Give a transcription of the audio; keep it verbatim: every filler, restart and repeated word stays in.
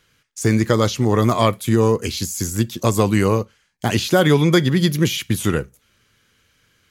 Sendikalaşma oranı artıyor, eşitsizlik azalıyor. Yani işler yolunda gibi gitmiş bir süre.